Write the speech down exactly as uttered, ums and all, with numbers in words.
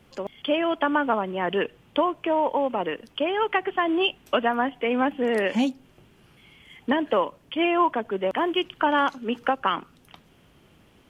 京王多摩川にある東京オーバル京王閣さんにお邪魔しています。はい、なんと京王閣で元日からみっかかん